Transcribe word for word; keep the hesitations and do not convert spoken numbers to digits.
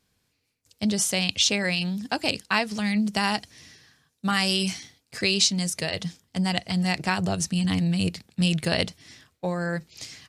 and just saying, sharing, okay, I've learned that my creation is good and that, and that God loves me and I'm made, made good. Or